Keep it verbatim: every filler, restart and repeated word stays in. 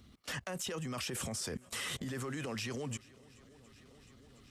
un tiers du marché français. Il évolue dans le giron du